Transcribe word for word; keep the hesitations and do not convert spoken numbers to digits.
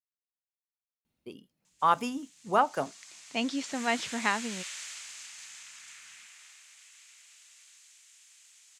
Avi, welcome. Thank you so much for having me.